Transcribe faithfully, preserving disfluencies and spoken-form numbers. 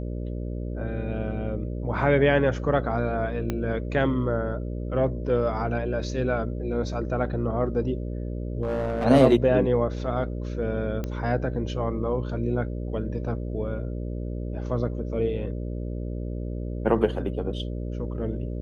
وحابب يعني اشكرك على الكم رد على الاسئله اللي انا سالتها لك النهارده دي، عناية ورب ليك يعني يوفقك في في حياتك ان شاء الله، ويخلي لك والدتك ويحفظك في الطريق يعني. يا رب يخليك يا باشا. شكرا ليك.